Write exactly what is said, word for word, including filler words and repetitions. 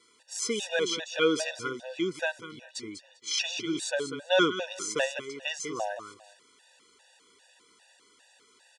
See where she shows in her youth and beauty, she who so nobly saved his life.